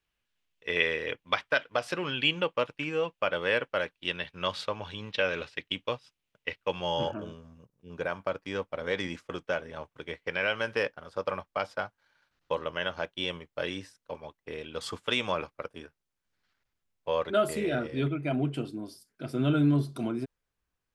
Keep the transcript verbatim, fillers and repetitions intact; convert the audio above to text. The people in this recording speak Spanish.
Eh, va a estar, va a ser un lindo partido para ver para quienes no somos hinchas de los equipos. Es como Ajá. un, un gran partido para ver y disfrutar, digamos, porque generalmente a nosotros nos pasa, por lo menos aquí en mi país, como que lo sufrimos a los partidos. No, sí, a- yo Porque, creo que a muchos nos, o sea, no lo mismos, como dices,